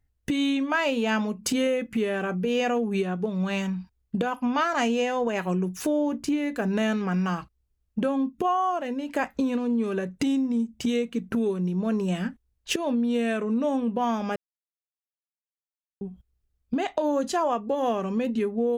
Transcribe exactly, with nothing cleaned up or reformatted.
Pii ma iyamo tye pyera abiro wiye abongwen dok man aye oweko lupur tye ka nen manok dong pore ni ka in onyo latini tye ki two nimonia ci myero inong bongo me o cawa aboro me dyewor